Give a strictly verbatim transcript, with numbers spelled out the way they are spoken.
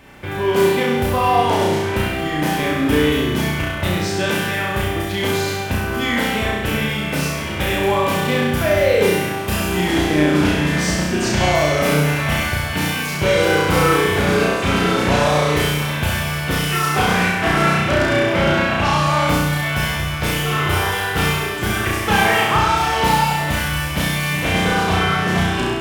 Who can fall, you can live, instant can reproduce, you can please, anyone can pay, you can lose. It's hard, it's very, very, very, very hard. It's very, very, very, very hard. It's very hard.